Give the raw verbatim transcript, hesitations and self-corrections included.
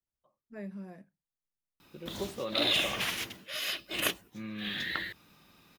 はいはい。それこそなんか、うーん。